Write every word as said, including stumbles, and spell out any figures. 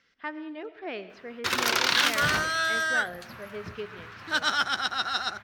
Have you no praise for his noble character as well as for his goodness?